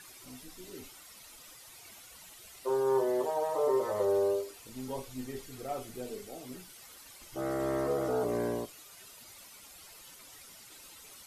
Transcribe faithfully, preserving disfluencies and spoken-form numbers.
Vamos ver tudo isso. Eu não gosto de ver se o brado dela é bom, né?